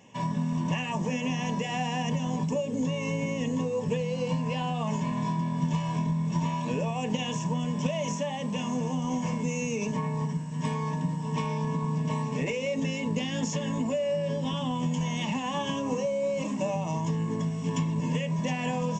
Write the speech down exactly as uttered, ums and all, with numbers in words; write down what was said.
Now when I die, don't put me in no graveyard. Lord, that's one place I don't want to be. Lay me down somewhere along the highway, oh. Let that old